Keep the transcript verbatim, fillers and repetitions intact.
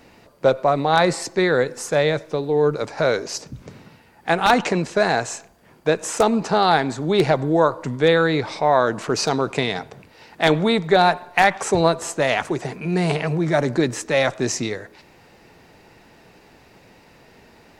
but by my Spirit, saith the Lord of hosts. And I confess that sometimes we have worked very hard for summer camp. And we've got excellent staff. We think, man, we got a good staff this year.